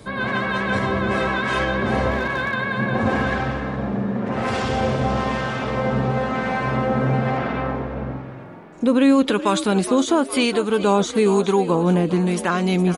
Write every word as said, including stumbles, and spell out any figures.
Dobro jutro, poštovani slušalci, i dobrodošli u drugo ovo nedeljno izdanje emisije